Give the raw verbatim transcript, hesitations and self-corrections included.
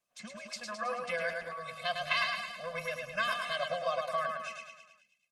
Two weeks in a row, Derek, we have had, or we have not had a whole lot of carnage.